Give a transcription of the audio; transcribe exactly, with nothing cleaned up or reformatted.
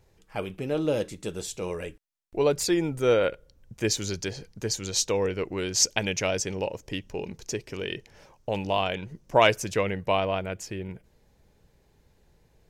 how he'd been alerted to the story. Well, I'd seen that this was a this was a story that was energising a lot of people, and particularly online. Prior to joining Byline, I'd seen